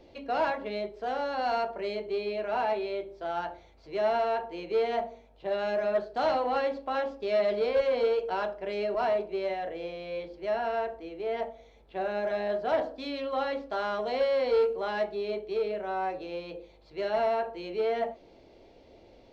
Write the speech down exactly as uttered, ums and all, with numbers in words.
Кажется, прибирается святый вечер, вставай с постели, открывай двери, святый вечер, застилай столы, клади пироги, святый вечер.